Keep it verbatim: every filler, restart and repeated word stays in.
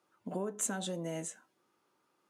Rhode Saint-Genèse.